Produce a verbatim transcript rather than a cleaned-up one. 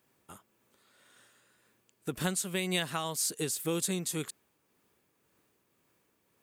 The Pennsylvania House is voting to